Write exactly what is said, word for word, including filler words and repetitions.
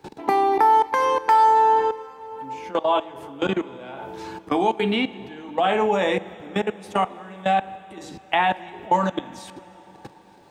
I'm sure a lot of you are familiar with that. But what we need to do right away, the minute we start learning that, is add the ornaments.